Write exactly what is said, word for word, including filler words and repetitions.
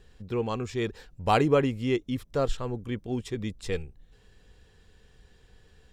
দরিদ্র মানুষের বাড়ি বাড়ি গিয়ে ইফতার সামগ্রী পৌঁছে দিচ্ছেন।